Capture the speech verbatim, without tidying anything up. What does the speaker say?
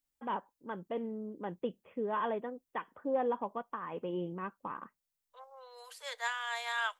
แบบเหมือนเป็นเหมือนติดเชื้ออะไรตั้งจากเพื่อนแล้วเขาก็ตายไปเองมากกว่า โอ้เสียดายอ่ะ